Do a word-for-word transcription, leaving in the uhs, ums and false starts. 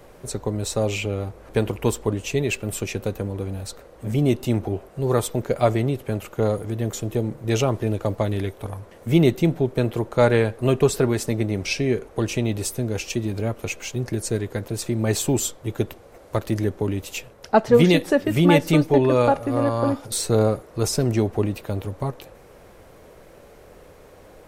It's a mesaj pentru toți policienii și pentru societatea moldovenească. Vine timpul, nu vreau să spun că a venit, pentru că vedem că suntem deja în plină campanie electorală. Vine timpul pentru care noi toți trebuie să ne gândim, și policienii de stânga și cei de dreapta și președintele țării, care trebuie să fie mai sus decât partidele politice. Ați reușit vine, să fiți vine mai timpul sus decât partidele politice? Să lăsăm geopolitica într-o parte